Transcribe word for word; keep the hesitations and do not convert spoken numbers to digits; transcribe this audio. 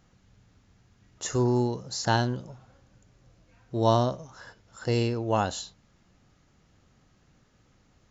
初三我黑娃